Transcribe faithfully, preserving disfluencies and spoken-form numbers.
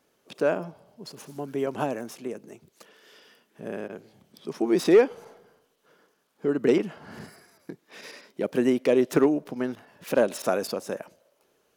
Och så får man be om Herrens ledning. Så får vi se hur det blir. Jag predikar i tro på min frälsare så att säga.